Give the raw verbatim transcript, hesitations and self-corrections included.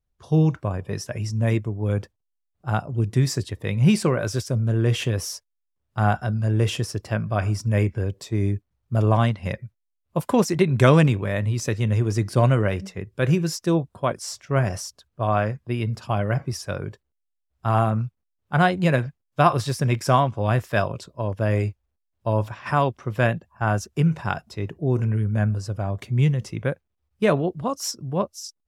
appalled by this, that his neighbor would uh, would do such a thing. He saw it as just a malicious, uh, a malicious attempt by his neighbor to malign him. Of course, it didn't go anywhere, and he said, you know, he was exonerated, but he was still quite stressed by the entire episode. Um, and I, you know, that was just an example I felt of a of how Prevent has impacted ordinary members of our community. But yeah, what, what's what's